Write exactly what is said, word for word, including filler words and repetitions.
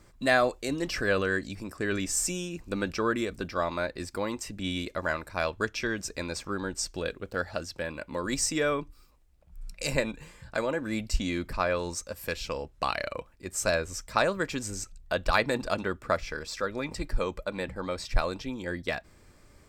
Now, in the trailer, you can clearly see the majority of the drama is going to be around Kyle Richards and this rumored split with her husband, Mauricio. And I want to read to you Kyle's official bio. It says, Kyle Richards is a diamond under pressure, struggling to cope amid her most challenging year yet.